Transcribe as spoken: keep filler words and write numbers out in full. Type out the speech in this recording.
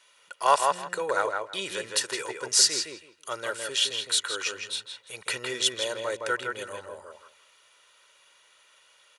often go out even to the open sea on their fishing excursions in canoes manned by thirty men or more.